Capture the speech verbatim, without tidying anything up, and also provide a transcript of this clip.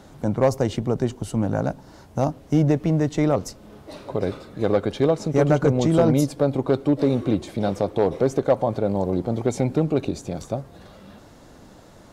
Pentru asta îi și plătești cu sumele alea, da? Ei depind de ceilalți. Corect. Iar dacă ceilalți sunt dacă mulțumiți ceilalți... pentru că tu te implici, finanțator, peste capul antrenorului, pentru că se întâmplă chestia asta,